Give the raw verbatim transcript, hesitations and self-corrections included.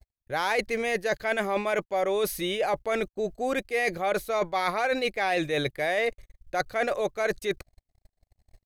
रातिमे जखन हमर पड़ोसी अपन कुकुरकेँ घरसँ बाहर निकालि देलकै तखन ओकर चित्